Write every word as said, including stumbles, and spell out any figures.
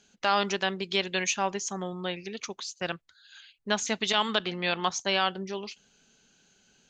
Daha önceden bir geri dönüş aldıysan onunla ilgili çok isterim. Nasıl yapacağımı da bilmiyorum. Aslında yardımcı olur.